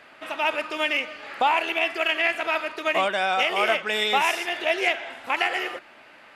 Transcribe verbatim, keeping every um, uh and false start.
සභාපතිතුමනි පාර්ලිමේන්තුවට නේ සභාපතිතුමනි. order order please. පාර්ලිමේන්තුව එළියේ කඩලා